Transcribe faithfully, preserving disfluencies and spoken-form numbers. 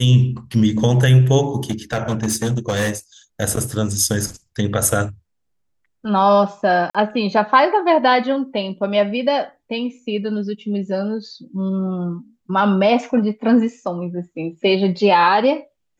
Sim, que me conta aí um pouco o que está acontecendo, quais essas transições que tem passado. Nossa, assim, já faz na verdade um tempo. A minha vida tem sido nos últimos anos um- uma mescla de transições, assim, seja diária.